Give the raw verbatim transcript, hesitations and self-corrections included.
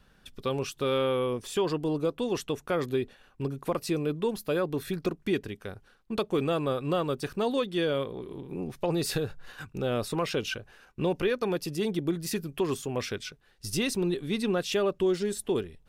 Потому что все уже было готово, что в каждый многоквартирный дом стоял был фильтр Петрика. Ну, такой нано, нанотехнология, ну, вполне себе сумасшедшая. Но при этом эти деньги были действительно тоже сумасшедшие. Здесь мы видим начало той же истории.